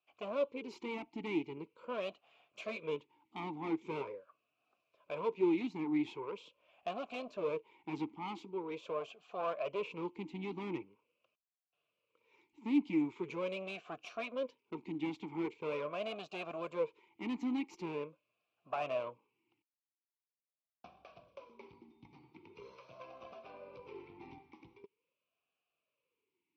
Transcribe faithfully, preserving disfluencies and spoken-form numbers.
to help you to stay up to date in the current treatment of heart failure. I hope you'll use that resource and look into it as a possible resource for additional continued learning. Thank you for joining me for treatment of congestive heart failure. My name is David Woodruff, and until next time, bye now.